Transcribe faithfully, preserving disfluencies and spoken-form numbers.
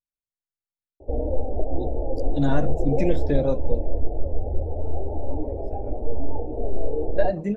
انا عارف اديني اختيارات طيب. لا اديني